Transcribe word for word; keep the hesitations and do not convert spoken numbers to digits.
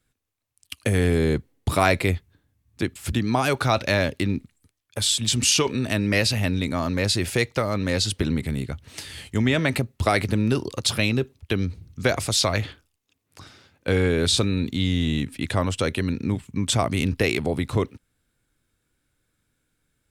øh, brække... Det, fordi Mario Kart er, en, er ligesom summen af en masse handlinger, og en masse effekter og en masse spilmekanikker. Jo mere man kan brække dem ned og træne dem hver for sig, øh, sådan i, i Counter-Strike, jamen nu, nu tager vi en dag, hvor vi kun